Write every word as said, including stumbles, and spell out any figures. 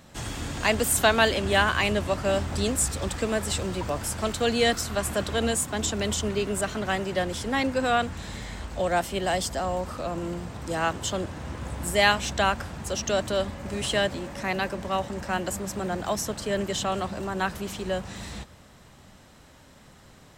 Ein bis zweimal im Jahr eine Woche Dienst und kümmert sich um die Box. Kontrolliert, was da drin ist. Manche Menschen legen Sachen rein, die da nicht hineingehören. Oder vielleicht auch ähm, ja, schon sehr stark zerstörte Bücher, die keiner gebrauchen kann. Das muss man dann aussortieren. Wir schauen auch immer nach, wie viele